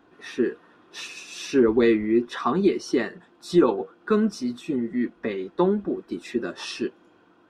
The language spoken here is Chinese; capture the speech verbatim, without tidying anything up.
市是位于长野县旧更级郡域北东部地区的市。